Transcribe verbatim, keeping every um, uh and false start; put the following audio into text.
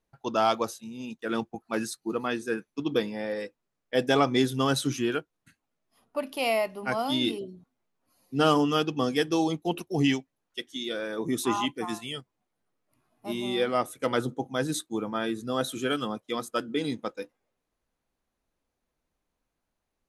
cor da água, assim, que ela é um pouco mais escura, mas é, tudo bem, é, é dela mesmo, não é sujeira. Por quê? É do aqui, mangue? Não, não é do mangue, é do Encontro com o Rio, que aqui é o Rio Sergipe, ah, tá. é vizinho. Uhum. E ela fica mais um pouco mais escura, mas não é sujeira, não. Aqui é uma cidade bem limpa até.